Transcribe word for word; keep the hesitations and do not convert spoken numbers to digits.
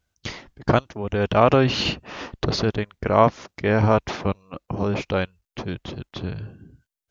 Bekannt wurde er dadurch, dass er den Graf Gerhard von Holstein tötete.